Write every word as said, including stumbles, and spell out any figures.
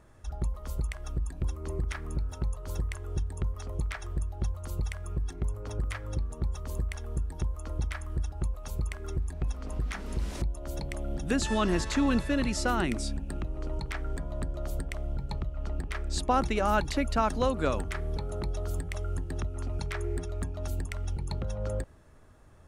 This one has two infinity signs. Spot the odd TikTok logo.